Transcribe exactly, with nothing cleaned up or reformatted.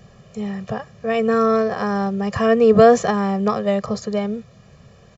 yeah but right now uh my current neighbours I'm not very close to them